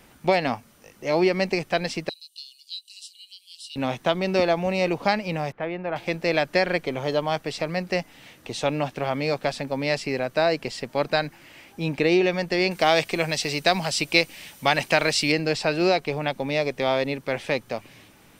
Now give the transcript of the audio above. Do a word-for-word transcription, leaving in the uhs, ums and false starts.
Bueno, obviamente que están necesitando... Nos están viendo de la Muni de Luján y nos está viendo la gente de la Terre, que los he llamado especialmente, que son nuestros amigos que hacen comida deshidratada y que se portan increíblemente bien cada vez que los necesitamos, así que van a estar recibiendo esa ayuda, que es una comida que te va a venir perfecto.